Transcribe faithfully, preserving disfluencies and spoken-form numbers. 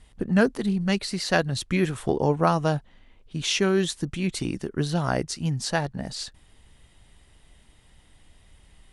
But note that he makes his sadness beautiful, or rather, he shows the beauty that resides in sadness.